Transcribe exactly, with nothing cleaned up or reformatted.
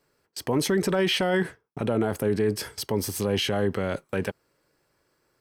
sponsoring today's show. I don't know if they did sponsor today's show, but they